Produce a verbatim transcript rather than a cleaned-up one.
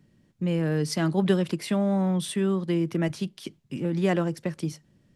Mais euh, c'est un groupe de réflexion sur des thématiques euh, liées à leur expertise.